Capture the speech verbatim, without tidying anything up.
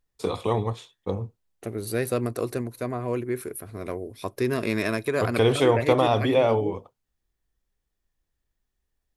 بس اخلاقهم وحشه، فاهم؟ طب ازاي؟ طب ما انت قلت المجتمع هو اللي بيفرق، فاحنا لو حطينا يعني انا كده ما انا بتكلمش بحاول اهيت لك مجتمع معاك بيئه الموضوع. او